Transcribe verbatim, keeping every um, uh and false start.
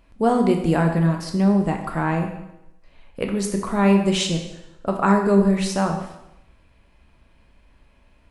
Well did the Argonauts know that cry. It was the cry of the ship, of Argo herself.